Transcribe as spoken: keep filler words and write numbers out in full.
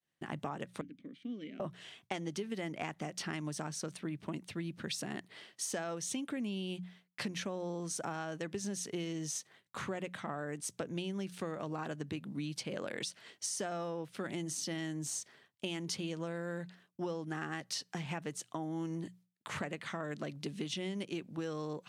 I bought it for the portfolio. And the dividend at that time was also three point three percent. So Synchrony controls, uh, their business is credit cards, but mainly for a lot of the big retailers. So for instance, Ann Taylor will not have its own credit card like division. It will